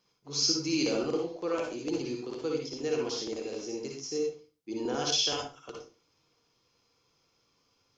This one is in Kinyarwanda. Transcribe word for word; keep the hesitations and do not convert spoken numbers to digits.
gusudira no gukora ibindi bikorwa bikenera amashanyarazi ndetse binasha